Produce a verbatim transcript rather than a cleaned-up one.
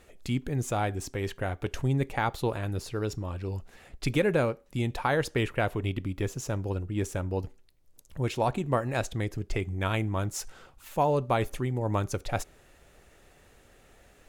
deep inside the spacecraft between the capsule and the service module. To get it out, the entire spacecraft would need to be disassembled and reassembled, which Lockheed Martin estimates would take nine months, followed by three more months of testing.